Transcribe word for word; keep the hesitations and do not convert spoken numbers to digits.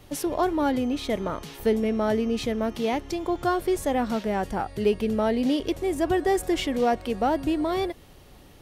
और मालिनी शर्मा। फिल्म में मालिनी शर्मा की एक्टिंग को काफी सराहा गया था, लेकिन मालिनी इतने जबरदस्त शुरुआत के बाद भी माया